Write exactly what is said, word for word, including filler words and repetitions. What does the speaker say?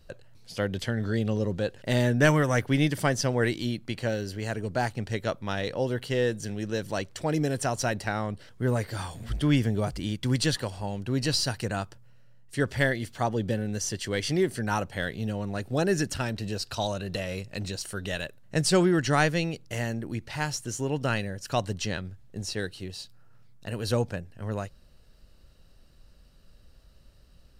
started to turn green a little bit. And then we were like, we need to find somewhere to eat because we had to go back and pick up my older kids, and we lived like twenty minutes outside town. We were like, oh, do we even go out to eat? Do we just go home? Do we just suck it up? If you're a parent, you've probably been in this situation. Even if you're not a parent, you know, and like, when is it time to just call it a day and just forget it? And so we were driving and we passed this little diner. It's called The Gym in Syracuse, and it was open. And we're like,